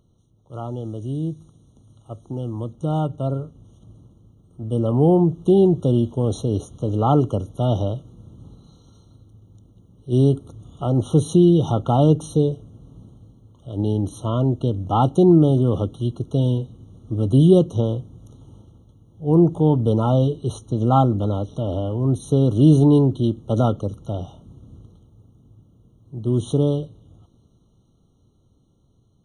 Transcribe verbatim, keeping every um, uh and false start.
कुरान मजीद अपने मुद्दा पर बिलमूम तीन तरीक़ों से इस्तदलाल करता है। एक अनफुसी हक़ाइक़ से, यानी इंसान के बातिन में जो हकीकतें वदीयत हैं उनको बिनाए इस्तदलाल बनाता है, उनसे रीज़निंग की पदा करता है। दूसरे